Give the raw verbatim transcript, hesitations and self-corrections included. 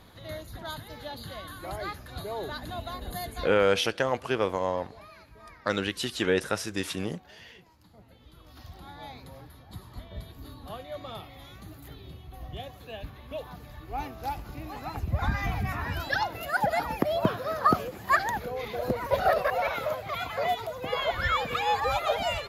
Euh, chacun après va avoir un, un objectif qui va être assez défini.